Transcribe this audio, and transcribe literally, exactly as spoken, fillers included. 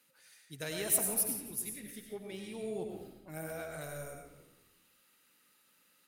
E daí essa música, inclusive, ele ficou meio... Uh, uh,